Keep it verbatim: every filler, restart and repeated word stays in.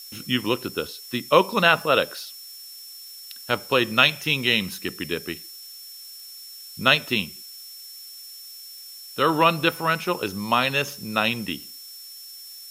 you've looked at this. The Oakland Athletics have played nineteen games, Skippy Dippy. nineteen. Their run differential is minus ninety.